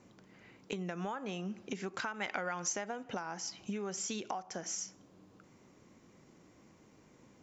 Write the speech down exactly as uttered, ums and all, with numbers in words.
In the morning, if you come at around seven plus, you will see otters.